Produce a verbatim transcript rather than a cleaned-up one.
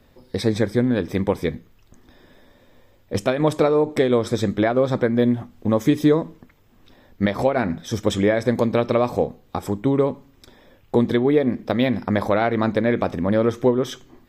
esa inserción en el cien por ciento. Está demostrado que los desempleados aprenden un oficio, mejoran sus posibilidades de encontrar trabajo a futuro, contribuyen también a mejorar y mantener el patrimonio de los pueblos